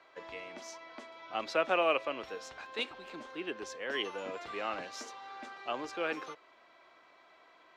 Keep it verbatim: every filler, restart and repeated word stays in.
games. Um, so I've had a lot of fun with this. I think we completed this area though, to be honest. Um, let's go ahead and click